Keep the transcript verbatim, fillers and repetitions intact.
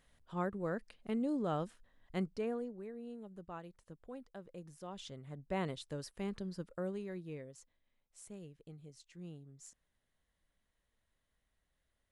Hard work and new love and daily wearying of the body to the point of exhaustion had banished those phantoms of earlier years, save in his dreams.